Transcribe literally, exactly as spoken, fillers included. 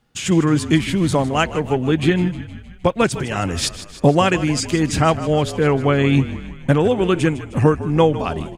shooters' issues on lack of religion. But let's be honest, a lot of these kids have lost their way, and a little religion hurt nobody.